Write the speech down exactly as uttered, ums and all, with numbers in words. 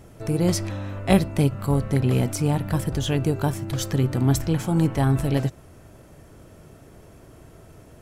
rtco.gr κάθετος radio κάθετος τρίτο. Μας τηλεφωνείτε αν θέλετε.